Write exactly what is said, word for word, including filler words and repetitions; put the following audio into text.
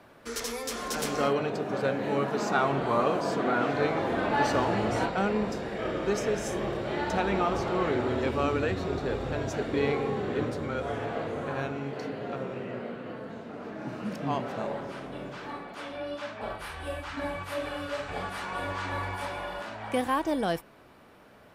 And I wanted to present more of the sound world surrounding the songs. And this is telling our story, really, of our relationship, hence it being intimate and um, heartfelt. Gerade läuft